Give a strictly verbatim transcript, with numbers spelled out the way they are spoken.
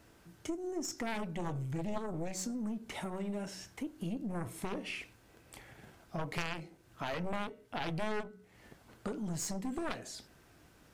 Didn't this guy do a video recently telling us to eat more fish? Okay, I admit I did, but listen to this.